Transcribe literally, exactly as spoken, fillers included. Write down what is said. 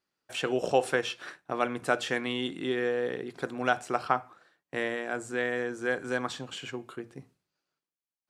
יאפשרו חופש, אבל מצד שני יקדמו להצלחה. אז זה, זה מה שאני חושב שהוא קריטי.